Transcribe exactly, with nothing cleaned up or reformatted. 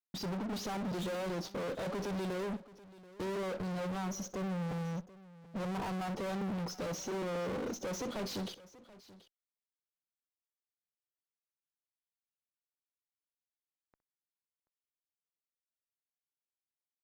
c'est beaucoup plus simple déjà d'être à côté de l'élève. Et euh, on avait un système euh, vraiment en interne, donc c'était assez, euh, c'était assez pratique.